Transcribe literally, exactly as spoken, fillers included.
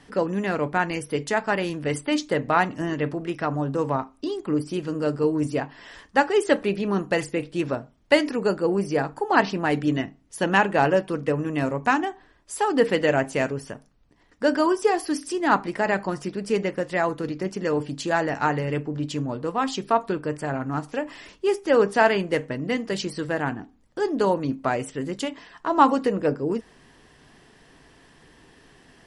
că Uniunea Europeană este cea care investește bani în Republica Moldova, inclusiv în Găgăuzia. Dacă e să privim în perspectivă, pentru Găgăuzia, cum ar fi mai bine? Să meargă alături de Uniunea Europeană sau de Federația Rusă? Găgăuzia susține aplicarea Constituției de către autoritățile oficiale ale Republicii Moldova și faptul că țara noastră este o țară independentă și suverană. În două mii paisprezece am avut în Găgăuzia